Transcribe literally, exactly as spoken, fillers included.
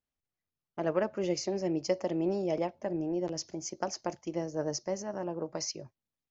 Elabora projeccions a mitjà termini i a llarg termini de les principals partides de despesa de l'Agrupació.